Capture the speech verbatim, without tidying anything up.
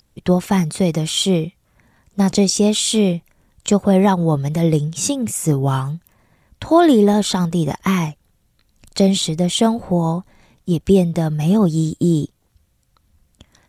多犯罪的事，那这些事就会让我们的灵性死亡，脱离了上帝的爱，真实的生活也变得没有意义。